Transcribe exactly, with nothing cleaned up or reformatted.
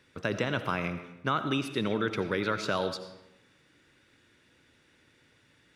with identifying, not least in order to raise ourselves